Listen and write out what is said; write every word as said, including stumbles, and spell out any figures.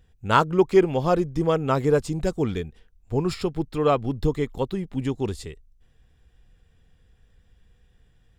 নাগলোকের মহাঋদ্ধিমান নাগেরা চিন্তা করলেন, মনুষ্যপুত্ররা বুদ্ধকে কতই পুজো করেছে